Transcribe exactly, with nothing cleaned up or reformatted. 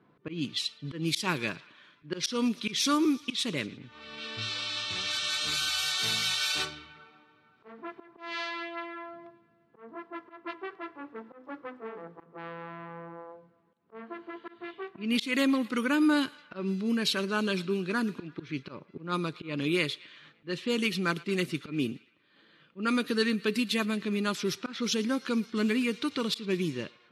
país, de nissaga, de som qui som i serem. Iniciarem el programa amb unes sardanes d'un gran compositor, un home que ja no hi és, de Félix Martínez i Comín. Un home que de ben petit ja va encaminar els seus passos allò que emplanaria tota la seva vida,